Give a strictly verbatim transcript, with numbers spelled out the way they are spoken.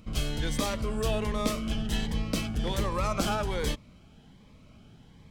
just like the road on up, going around the highway.